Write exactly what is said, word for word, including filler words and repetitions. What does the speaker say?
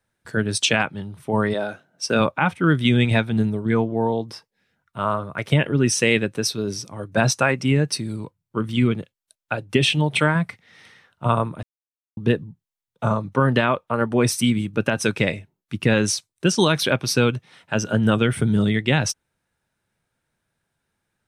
Curtis Chapman for you. So after reviewing Heaven in the Real World, um, I can't really say that this was our best idea to review an additional track. Um, I think a bit um, burned out on our boy Stevie, but that's okay because this little extra episode has another familiar guest.